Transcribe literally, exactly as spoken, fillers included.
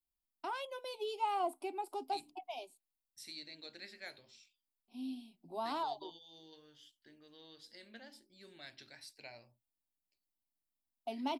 ¡Ay, no me digas! ¿Qué mascotas Sí, tienes? sí, yo tengo tres gatos. Tengo ¡Guau! dos, tengo dos hembras y un macho castrado. El